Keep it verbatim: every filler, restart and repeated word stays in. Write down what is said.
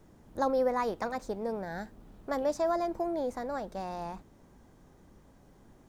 เรามีเวลาอีกตั้งอาทิตย์หนึ่งนะมันไม่ใช่ว่าเล่นพรุ่งนี้ซะหน่อยแก